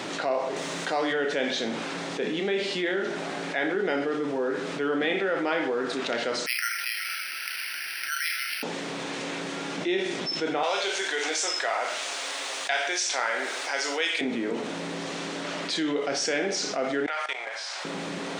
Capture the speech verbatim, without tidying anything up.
call, call your attention, that ye may hear and remember the word, the remainder of my words, which I shall speak. If the knowledge of the goodness of God at this time has awakened you to a sense of your nothingness,